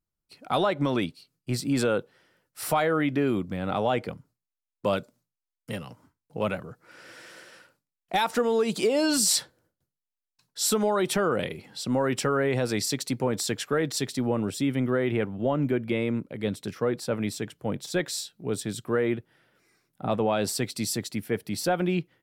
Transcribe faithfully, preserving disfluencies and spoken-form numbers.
I like Malik. He's he's a fiery dude, man. I like him. But, you know, whatever. After Malik is Samori Toure. Samori Toure has a sixty point six grade, sixty-one receiving grade. He had one good game against Detroit. seventy-six point six was his grade. Otherwise, sixty, sixty, fifty, seventy.